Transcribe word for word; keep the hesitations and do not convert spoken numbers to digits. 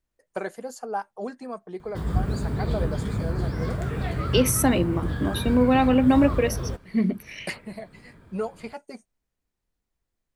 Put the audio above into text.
¿Te refieres a la última película que acaban de sacar, la de la Sociedad de la Nieve? Esa misma. No soy muy buena con los nombres, pero es esa. No, fíjate